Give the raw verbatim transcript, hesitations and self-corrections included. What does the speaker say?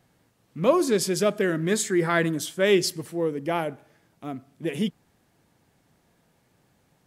Moses is up there in mystery hiding his face before the God um, that he